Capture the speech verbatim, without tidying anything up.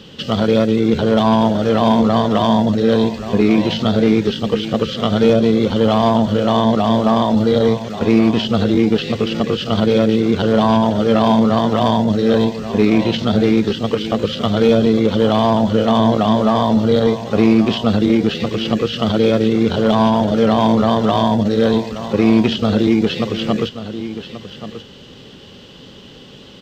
Hare Hare Hare Ram Hare Ram Ram Ram Hare Hare Hare Krishna Hare Krishna Krishna Krishna Hare Hare Hare Ram Hare Ram Ram Ram Hare Hare Hare Krishna Hare Krishna Krishna Krishna Hare Hare Hare Ram Hare Ram Ram Ram Hare Hare Hare Krishna Hare Krishna Krishna Krishna Hare Hare Hare Ram Hare Ram Ram Ram Hare Hare Hare Krishna Hare Krishna Krishna Krishna Hare Hare Hare Ram Hare Ram Ram Ram Hare Hare Hare Krishna Hare Krishna Krishna Krishna Hare Krishna Krishna Krishna